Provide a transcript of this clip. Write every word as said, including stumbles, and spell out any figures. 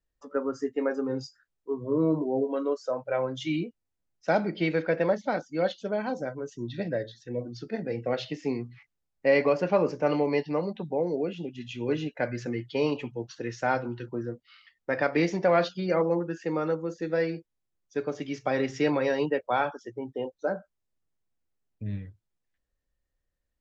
para você ter mais ou menos um rumo ou uma noção para onde ir, sabe? O que aí vai ficar até mais fácil. E eu acho que você vai arrasar, mas assim, de verdade, você manda super bem. Então acho que assim, é igual você falou, você tá num momento não muito bom hoje, no dia de hoje, cabeça meio quente, um pouco estressado, muita coisa na cabeça, então acho que ao longo da semana você vai, você vai conseguir espairecer, amanhã ainda é quarta, você tem tempo, sabe? Sim.